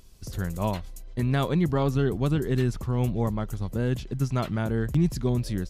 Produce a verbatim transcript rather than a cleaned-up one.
is turned off. And now in your browser, whether it is Chrome or Microsoft Edge, it does not matter. You need to go into your